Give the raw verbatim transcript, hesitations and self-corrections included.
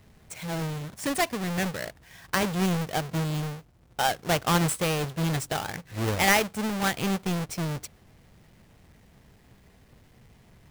telling you, since I could remember, I dreamed of being, uh, like, on a stage, being a star. Yeah. And I didn't want anything to... T-